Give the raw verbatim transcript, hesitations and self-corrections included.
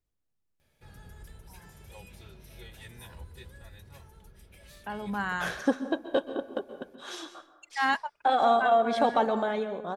없어. 이거 옛날 업데이트 안에서 ปาโลมานะ เออเออเออมีโชว์ปาโลมาอยู่อ๋อ